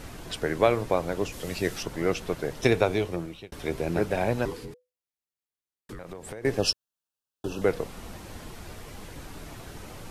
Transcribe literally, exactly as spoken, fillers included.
Εξ περιβάλλον ο Παναθηναϊκός τον είχε εξοπλώσει τότε. τριάντα δύο χρόνια είχε. τριάντα ένα. τριάντα ένα. Να τον φέρει θα σου Ζουμπέρτο.